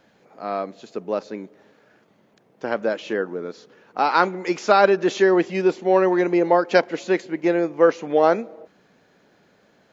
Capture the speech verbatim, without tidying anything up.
Um, it's just a blessing to have that shared with us. Uh, I'm excited to share with you this morning. We're going to be in Mark chapter six, beginning with verse one.